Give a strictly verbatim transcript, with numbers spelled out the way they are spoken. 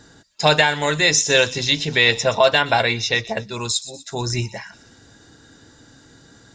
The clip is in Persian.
تا در مورد استراتژی که به اعتقادم برای شرکت درست بود توضیح دهم.